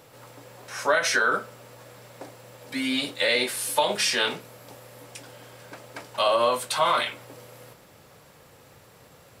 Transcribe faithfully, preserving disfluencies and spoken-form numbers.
pressure be a function of time?